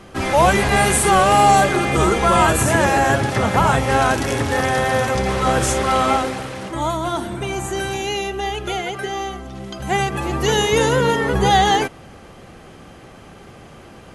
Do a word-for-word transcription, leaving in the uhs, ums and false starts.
Oy ne zordur bazen hayaline ulaşmak. Ah bizim Ege'de hep düğün